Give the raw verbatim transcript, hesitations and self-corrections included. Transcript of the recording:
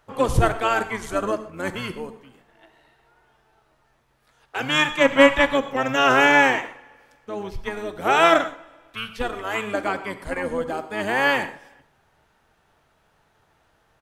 को सरकार की जरूरत नहीं होती है। अमीर के बेटे को पढ़ना है तो उसके तो घर टीचर लाइन लगा के खड़े हो जाते हैं।